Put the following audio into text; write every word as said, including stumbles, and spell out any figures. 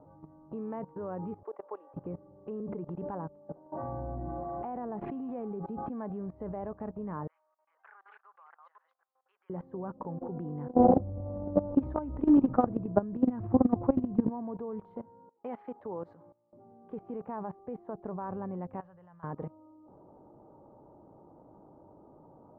in mezzo a dispute politiche e intrighi di palazzo. Era la figlia illegittima di un severo cardinale, Rodrigo Borgia, e della sua concubina. I suoi primi ricordi di bambina furono quelli di un uomo dolce e affettuoso, che si recava spesso a trovarla nella casa della madre.